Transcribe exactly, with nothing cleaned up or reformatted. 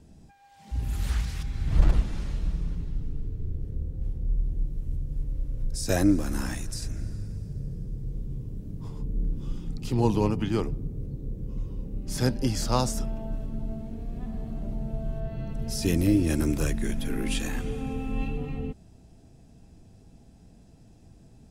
Sen bana aitsin. Kim olduğunu biliyorum. Sen İsa'sın. Seni yanımda götüreceğim.